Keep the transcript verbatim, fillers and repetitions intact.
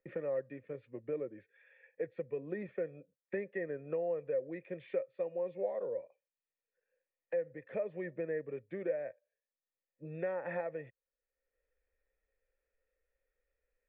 in our defensive abilities. It's a belief in thinking and knowing that we can shut someone's water off. And because we've been able to do that, not having